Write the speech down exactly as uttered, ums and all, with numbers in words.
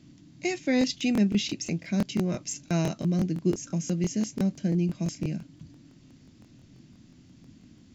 Airfares, gym memberships and car tune-ups are among the goods or services now turning costlier.